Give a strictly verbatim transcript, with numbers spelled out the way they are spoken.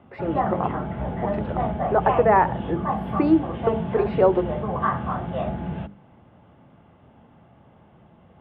Prinikom. Určite. No a teda si tu prišiel do